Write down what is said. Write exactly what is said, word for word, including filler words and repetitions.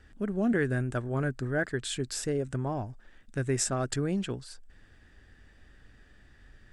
What wonder then that one of the records should say of them all that they saw two angels?